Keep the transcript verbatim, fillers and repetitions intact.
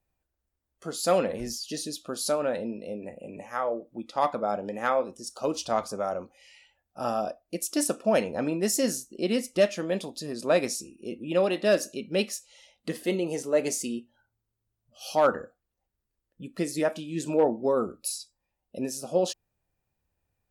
persona, his just his persona in, in, in how we talk about him and how this coach talks about him. Uh, it's disappointing. I mean, this is, it is detrimental to his legacy. It, you know what it does? It makes defending his legacy harder because you, you have to use more words. And this is the whole sh-